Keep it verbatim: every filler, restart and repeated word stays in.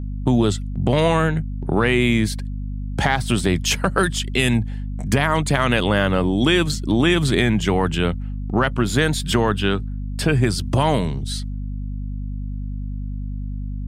who was born, raised, pastors a church in downtown Atlanta, lives lives in Georgia, represents Georgia to his bones.